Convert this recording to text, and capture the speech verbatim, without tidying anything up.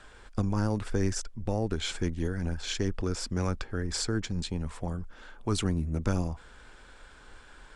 A mild-faced, baldish figure in a shapeless military surgeon's uniform was ringing the bell.